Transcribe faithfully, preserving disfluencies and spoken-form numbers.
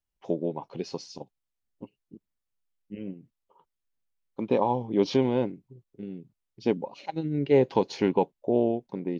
보고 막 그랬었어. 음. 근데 어 요즘은 음 이제 뭐 하는 게 더 즐겁고 근데